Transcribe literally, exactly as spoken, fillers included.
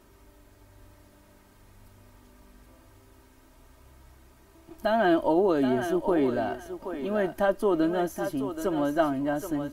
当然偶尔也是会啦，因为他做的那事情这么让人家生